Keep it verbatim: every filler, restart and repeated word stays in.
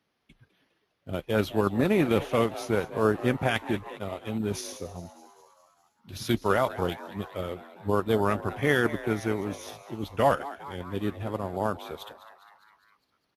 uh, as were many of the folks that are impacted uh, in this um, the super outbreak. Uh, were they were unprepared because it was it was dark and they didn't have an alarm system.